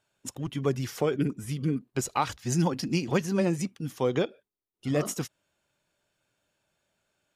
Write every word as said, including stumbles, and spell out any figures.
gut über die Folgen sieben bis acht. Wir sind heute, nee, heute sind wir in der siebten Folge. Die letzte